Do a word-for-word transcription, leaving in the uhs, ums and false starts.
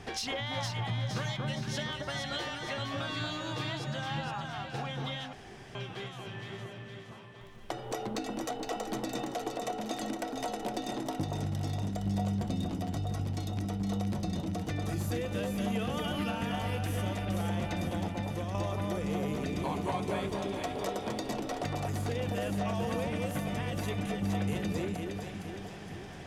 Yeah, breaking champagne like a movie star. When you they say the neon lights are bright on Broadway. On Broadway. They say there's always magic in the